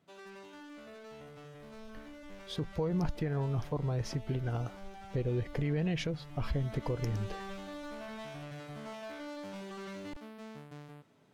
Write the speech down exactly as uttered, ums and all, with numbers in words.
Sus poemas tienen una forma disciplinada, pero describen ellos a gente corriente.